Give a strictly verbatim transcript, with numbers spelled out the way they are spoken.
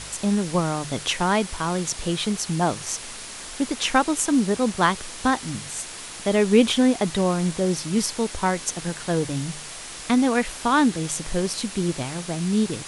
in the world that tried Polly's patience most were the troublesome little black buttons that originally adorned those useful parts of her clothing, and that were fondly supposed to be there when needed.